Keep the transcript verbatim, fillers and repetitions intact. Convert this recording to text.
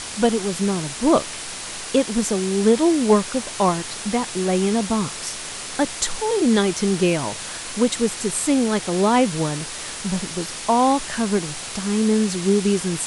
But it was not a book. It was a little work of art that lay in a box, a toy nightingale, which was to sing like a live one, but it was all covered with diamonds, rubies, and